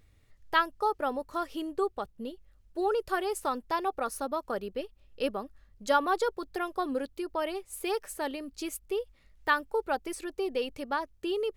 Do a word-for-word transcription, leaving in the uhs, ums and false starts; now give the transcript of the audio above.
ତାଙ୍କ ପ୍ରମୁଖ ହିନ୍ଦୁ ପତ୍ନୀ ପୁଣି ଥରେ ସନ୍ତାନ ପ୍ରସବ କରିବେ ଏବଂ ଯମଜ ପୁତ୍ରଙ୍କ ମୃତ୍ୟୁ ପରେ ଶେଖ୍ ସଲିମ୍ ଚିସ୍ତି ତାଙ୍କୁ ପ୍ରତିଶ୍ରୁତି ଦେଇଥିବା ତିନି